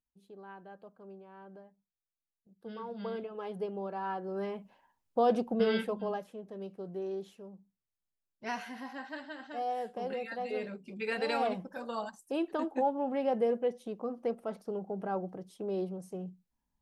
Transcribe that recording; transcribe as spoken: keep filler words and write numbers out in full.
Ir lá, dar a tua caminhada, tomar um Uhum. banho mais demorado, né? Pode comer um Uhum. chocolatinho também que eu deixo. É, O pega, traz um. brigadeiro, que brigadeiro é o É, único que eu gosto. então compra um brigadeiro pra ti. Quanto tempo faz que tu não compra algo pra ti mesmo, assim?